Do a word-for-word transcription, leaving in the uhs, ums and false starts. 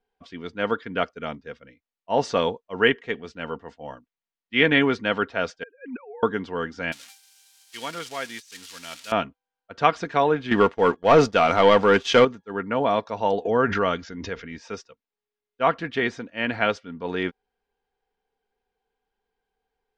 autopsy was never conducted on Tiffany. Also, a rape kit was never performed. D N A was never tested, and no organs were examined. He wonders why these things were not done. A toxicology report was done, however, it showed that there were no alcohol or drugs in Tiffany's system. Doctor Jason and Hausman believed